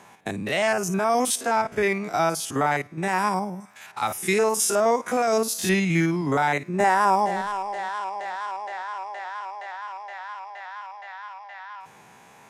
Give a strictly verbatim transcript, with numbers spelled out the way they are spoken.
and there's no stopping us right now. I feel so close to you right now.